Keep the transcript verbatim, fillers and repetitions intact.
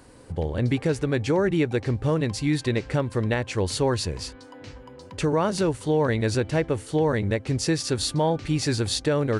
and because the majority of the components used in it come from natural sources. Terrazzo flooring is a type of flooring that consists of small pieces of stone or